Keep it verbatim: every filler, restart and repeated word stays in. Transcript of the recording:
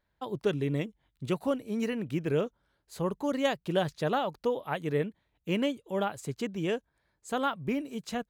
ᱩᱛᱟᱹᱨ ᱞᱤᱱᱟᱹᱧ ᱡᱚᱠᱷᱚᱱ ᱤᱧᱨᱮᱱ ᱜᱤᱫᱽᱨᱟᱹ ᱥᱚᱲᱠᱚ ᱨᱮᱭᱟᱜ ᱠᱞᱟᱥ ᱪᱟᱞᱟᱜ ᱚᱠᱛᱚ ᱟᱡ ᱨᱮᱱ ᱮᱱᱮᱪ ᱚᱲᱟᱜ ᱥᱮᱪᱮᱫᱤᱭᱟᱹ ᱥᱟᱞᱟᱜ ᱵᱤᱱ ᱤᱪᱪᱷᱟᱹ